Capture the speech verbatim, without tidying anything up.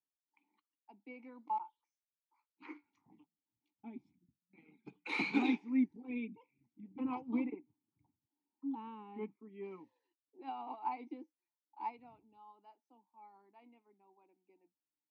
a bigger box. Nice. Nicely played. You've been outwitted. Nice. Good for you. No, I just, I don't know. That's so hard. I never know what I'm going to